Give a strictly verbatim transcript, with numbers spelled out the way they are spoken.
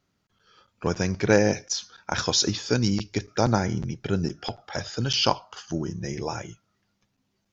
Roedd e'n grêt, achos aethon ni gyda nain i brynu popeth yn y siop fwy neu lai.